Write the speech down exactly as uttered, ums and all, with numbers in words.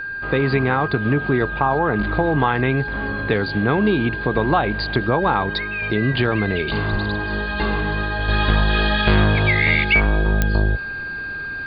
Phasing out of nuclear power and coal mining, there's no need for the lights to go out in Germany.